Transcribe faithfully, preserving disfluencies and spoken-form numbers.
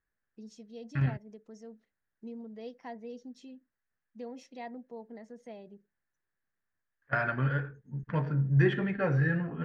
A gente via Hum. direto. Depois eu me mudei, casei, a gente deu um esfriado um pouco nessa série. Caramba, é, pronto, desde que eu me casei, eu não,